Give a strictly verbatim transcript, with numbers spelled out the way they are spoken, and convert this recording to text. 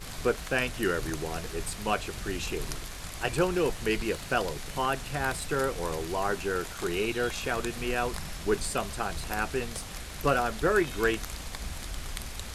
But thank you, everyone. It's much appreciated. I don't know if maybe a fellow podcaster or a larger creator shouted me out, which sometimes happens, but I'm very grateful.